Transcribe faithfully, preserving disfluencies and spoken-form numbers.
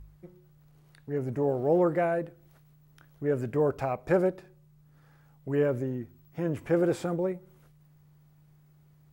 We have the door roller guide. We have the door top pivot. We have the hinge pivot assembly.